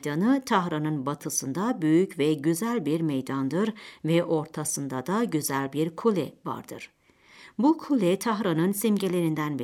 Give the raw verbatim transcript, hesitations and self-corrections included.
Meydanı Tahran'ın batısında büyük ve güzel bir meydandır ve ortasında da güzel bir kule vardır. Bu kule Tahran'ın simgelerinden biridir.